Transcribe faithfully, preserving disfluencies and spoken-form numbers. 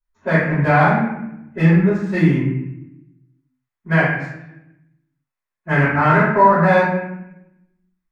that can die in the sea. Next, and upon her forehead